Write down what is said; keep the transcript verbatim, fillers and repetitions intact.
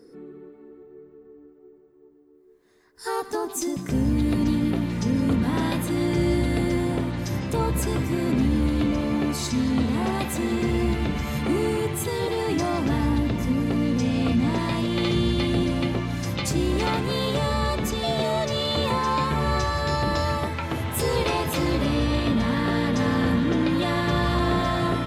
後つくに踏まずとつくにも知らず映るよはくれない千代にや千代にやつれつれならんや